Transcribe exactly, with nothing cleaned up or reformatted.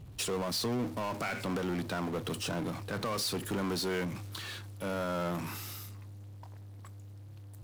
van szó, a párton belüli támogatottsága. Tehát az, hogy különböző uh,